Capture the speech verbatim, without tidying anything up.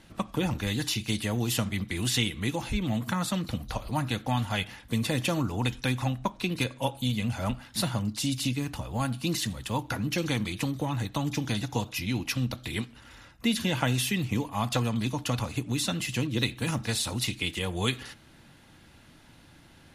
舉行嘅一次記者會上邊表示，美國希望加深同台灣嘅關係，並且係將努力對抗北京嘅惡意影響。實行自治嘅台灣已經成為咗緊張嘅美中關係當中嘅一個主要衝突點。呢次係孫曉雅就任美國在台協會新處長以嚟舉行嘅首次記者會。